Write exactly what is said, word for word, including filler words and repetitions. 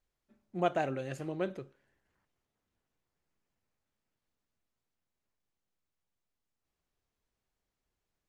matarlo en ese momento.